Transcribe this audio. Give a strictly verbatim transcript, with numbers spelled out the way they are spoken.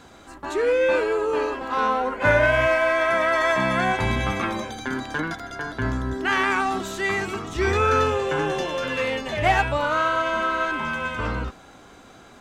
Two on earth. Now she's a jewel in heaven.